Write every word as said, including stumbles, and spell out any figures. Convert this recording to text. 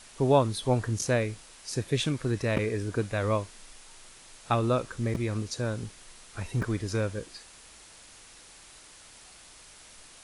For once one can say, sufficient for the day is the good thereof. Our luck may be on the turn. I think we deserve it.